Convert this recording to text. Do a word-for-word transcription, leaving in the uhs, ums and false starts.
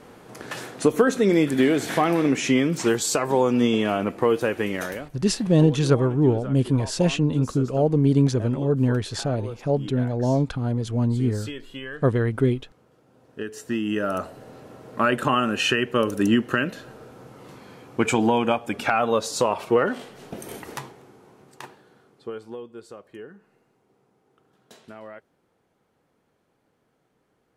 So the first thing you need to do is find one of the machines. There's several in the, uh, in the prototyping area. The disadvantages of a rule making a session include all the meetings of an ordinary society held during a long time as one year are very great. It's the uh, icon in the shape of the U-print, which will load up the Catalyst software. So I just load this up here. Now we're actually